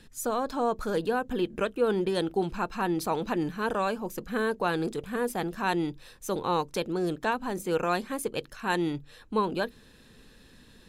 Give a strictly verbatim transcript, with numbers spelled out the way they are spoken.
สอท.เผยยอดผลิตรถยนต์เดือนกุมภาพันธ์ สองพันห้าร้อยหกสิบห้า กว่า หนึ่งจุดห้า แสนคันส่งออก เจ็ดหมื่นเก้าพันสี่ร้อยห้าสิบเอ็ด คันมองยอด